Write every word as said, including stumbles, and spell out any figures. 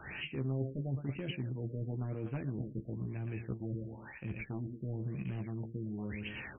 Chcemy osobom pocieszyć Bożego Narodzenia, przypominamy sobie książkę na Węgrzech,